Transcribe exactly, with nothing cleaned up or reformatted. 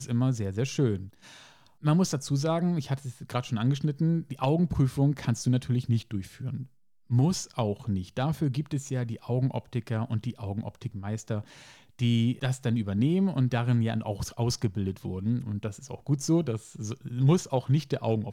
ist immer sehr, sehr schön. Man muss dazu sagen, ich hatte es gerade schon angeschnitten, die Augenprüfung kannst du natürlich nicht durchführen. Muss auch nicht. Dafür gibt es ja die Augenoptiker und die Augenoptikmeister, die das dann übernehmen und darin ja auch ausgebildet wurden. Und das ist auch gut so. Das muss auch nicht der Augenoptiker